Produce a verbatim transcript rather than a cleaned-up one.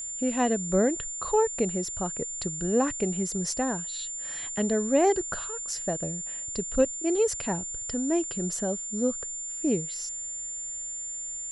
He had a burnt cork in his pocket to blacken his moustache, and a red cock's feather to put in his cap to make himself look fierce.